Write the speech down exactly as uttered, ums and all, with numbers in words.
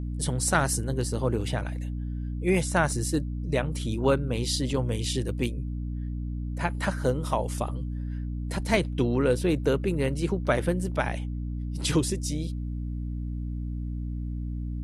是从 SARS 那个时候留下来的，因为 SARS 是量体温没事就没事的病，它它很好防，它太毒了，所以得病人几乎百分之百九十几